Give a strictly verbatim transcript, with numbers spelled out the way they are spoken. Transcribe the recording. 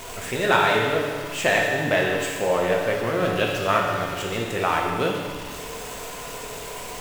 a fine live c'è un bello spoiler, perché come abbiamo già detto tanto non faccio niente live,